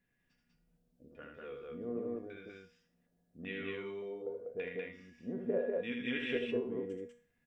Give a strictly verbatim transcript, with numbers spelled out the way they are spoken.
in terms of new releases, new things, new shit, new, new shit movies.